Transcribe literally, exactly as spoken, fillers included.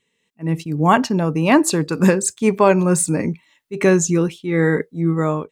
And if you want to know the answer to this, keep on listening, because you'll hear you wrote,